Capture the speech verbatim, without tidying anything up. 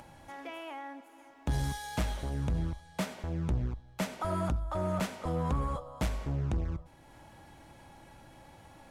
dance. Oh, oh, oh.